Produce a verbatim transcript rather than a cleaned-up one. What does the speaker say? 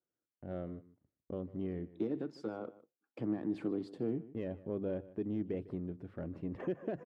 Um, well, new. Yeah, that's uh, come out in this release too. Yeah, well, the the new back end of the front end.